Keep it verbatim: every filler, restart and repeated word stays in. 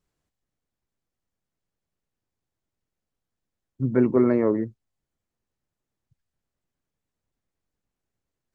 बिल्कुल नहीं होगी।